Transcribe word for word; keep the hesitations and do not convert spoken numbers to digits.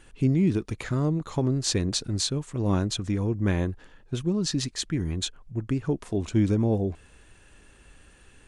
He knew that the calm common sense and self-reliance of the old man, as well as his experience, would be helpful to them all.